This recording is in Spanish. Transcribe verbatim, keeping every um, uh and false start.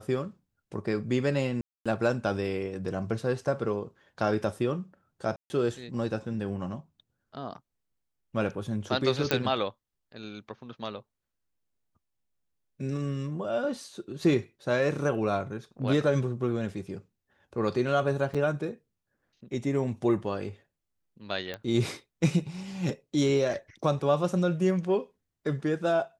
porque viven en la planta de, de la empresa esta, pero cada habitación, cada piso es Sí. una habitación de uno, ¿no? Ah. Vale, pues en su Ah, entonces piso es tiene... malo. El profundo es malo. Mm, pues, sí, o sea, es regular. Es... Vive Bueno. también por su propio beneficio. Pero lo tiene una pecera gigante y tiene un pulpo ahí. Vaya. Y, y eh, cuanto va pasando el tiempo, empieza